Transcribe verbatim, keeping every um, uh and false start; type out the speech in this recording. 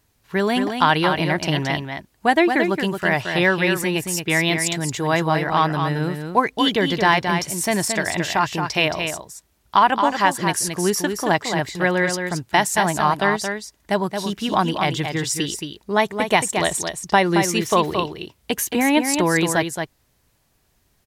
Rilling, Rilling Audio, Audio Entertainment. Entertainment. Whether, Whether you're looking, you're looking for a hair-raising experience, experience to enjoy, enjoy while you're on the move, move or, or eager to dive, dive into sinister and shocking, and shocking tales, tales, Audible, Audible has an exclusive collection of thrillers from best-selling authors, authors that will that keep, keep you on the edge, edge of your seat, seat. Like, like The Guest, Guest List by Lucy, by Lucy Foley. Foley. Experience, Experience stories like